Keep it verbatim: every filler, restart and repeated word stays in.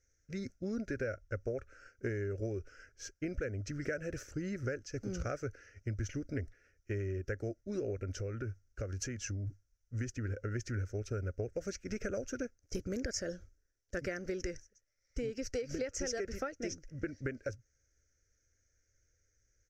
lige uden det der abortråds øh, indblanding. De vil gerne have det frie valg til at kunne mm. træffe en beslutning, øh, der går ud over den tolvte graviditetsuge, hvis de, vil have, hvis de vil have foretaget en abort. Hvorfor skal de ikke have lov til det? Det er et mindretal, der gerne vil det. Det er ikke, det er ikke flertallet af befolkningen. De, det, men, men altså,